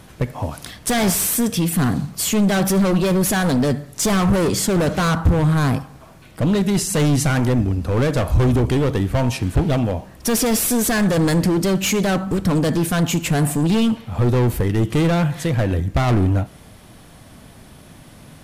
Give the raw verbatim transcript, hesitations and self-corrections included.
迫害。在司提反殉道之後，耶路撒冷嘅教會受了大迫害。咁呢啲四散嘅門徒咧，就去到幾個地方傳福音喎。這些四散嘅門徒就去到不同嘅地方去傳福音。去到腓利基啦，即係黎巴嫩啦。